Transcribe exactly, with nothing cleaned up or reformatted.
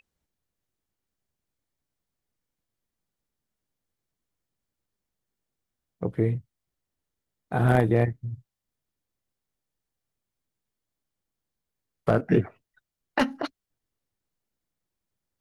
Ok. Ah, ya. Pate.